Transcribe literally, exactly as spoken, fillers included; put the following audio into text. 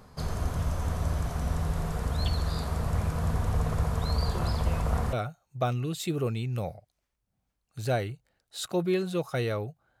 बानलु सिब्र'नि न', जाय स्क'विल जखायाव